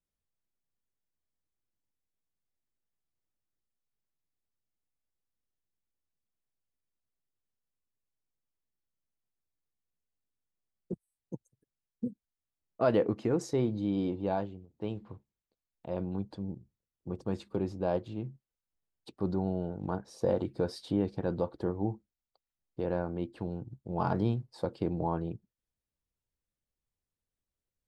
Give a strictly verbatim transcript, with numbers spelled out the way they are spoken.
Olha, o que eu sei de viagem no tempo é muito, muito mais de curiosidade, tipo de um- uma série que eu assistia que era Doctor Who, que era meio que um, um alien, só que um alien.